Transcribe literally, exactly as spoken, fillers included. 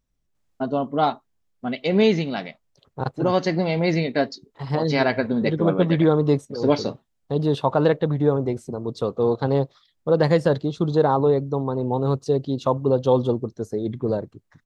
মানে তোমার পুরা মানে অ্যামেজিং লাগে, আচ্ছা। পুরো হচ্ছে একদম অ্যামেজিং একটা হ্যাঁ, চেহারাটা তুমি দেখতে এরকম পারবে একটা ওই ভিডিও জায়গায়। আমি দেখছি বুঝতে অবশ্য। পারছো? এই যে সকালের একটা ভিডিও আমি দেখছিলাম বুঝছো, তো ওখানে ওরা দেখাইছে আর কি সূর্যের আলো একদম মানে মনে হচ্ছে কি সবগুলা জল জল করতেছে ইট গুলা আর কি।